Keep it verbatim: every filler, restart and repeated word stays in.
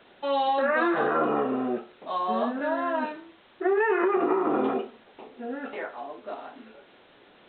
All gone. All gone. They're all gone.